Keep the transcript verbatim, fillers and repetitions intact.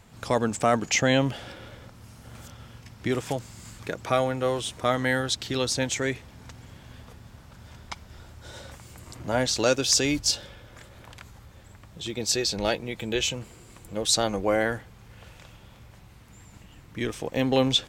Carbon fiber trim, beautiful. Got power windows, power mirrors, keyless entry. Nice leather seats. As you can see, it's in light new condition. No sign of wear. Beautiful emblems.